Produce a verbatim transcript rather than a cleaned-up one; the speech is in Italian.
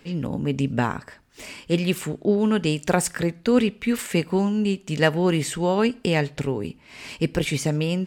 il nome di Bach. Egli fu uno dei trascrittori più fecondi di lavori suoi e altrui, e precisamente